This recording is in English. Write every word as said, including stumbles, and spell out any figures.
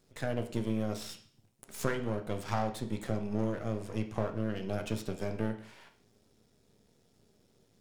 kind of giving us framework of how to become more of a partner and not just a vendor.